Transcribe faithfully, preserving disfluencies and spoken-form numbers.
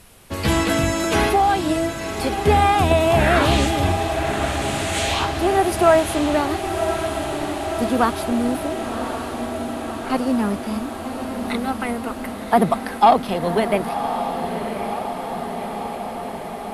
For you today. Do you know the story of Cinderella? Did you watch the movie? How do you know it then? I know it by the book. By the book. Okay, well, we're then...